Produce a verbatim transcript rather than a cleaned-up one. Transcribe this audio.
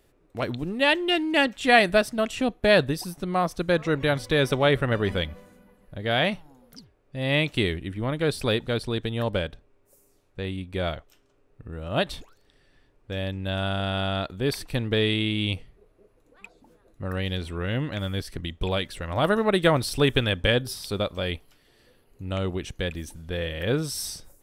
Wait, no, no, no, Jay, that's not your bed. This is the master bedroom downstairs away from everything. Okay? Thank you. If you want to go sleep, go sleep in your bed. There you go. Right. Then, uh, this can be Marina's room, and then this can be Blake's room. I'll have everybody go and sleep in their beds so that they know which bed is theirs.